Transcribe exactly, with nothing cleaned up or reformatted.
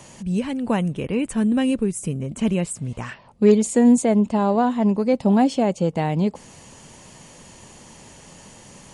미한 관계를 전망해 볼 수 있는 자리였습니다. 윌슨 센터와 한국의 동아시아 재단이